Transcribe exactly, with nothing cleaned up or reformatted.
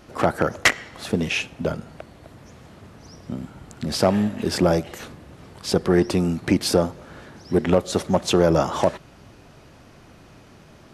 cracker, it's finished, done. In some, it's like separating pizza with lots of mozzarella, hot